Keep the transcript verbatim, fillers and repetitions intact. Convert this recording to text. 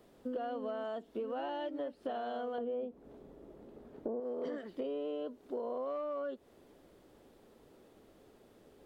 Кого спевает соловей? Ух ты, пой!